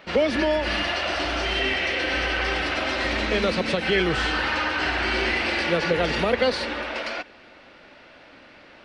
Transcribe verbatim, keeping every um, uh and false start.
Κόσμο. Ένας από τους αγγέλους μιας μεγάλης μάρκας.